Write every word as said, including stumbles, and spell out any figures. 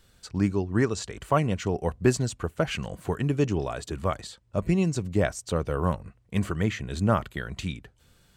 Legal, real estate, financial, or business professional for individualized advice. Opinions of guests are their own. Information is not guaranteed.